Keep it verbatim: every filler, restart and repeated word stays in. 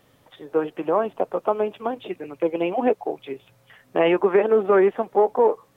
esses dois bilhões está totalmente mantido, não teve nenhum recuo disso. Né? E o governo usou isso um pouco